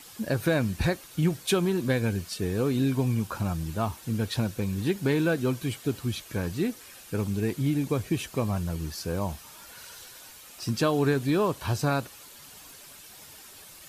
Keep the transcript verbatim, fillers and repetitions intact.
에프엠 백육 점 일 메가헤르츠예요. 천육십일 입니다. 임백천의 백뮤직 매일 낮 열두 시부터 두 시까지 여러분들의 일과 휴식과 만나고 있어요. 진짜 올해도요 다사